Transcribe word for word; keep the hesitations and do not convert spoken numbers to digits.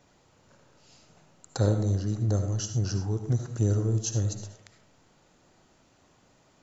тайная жизнь домашних животных первая часть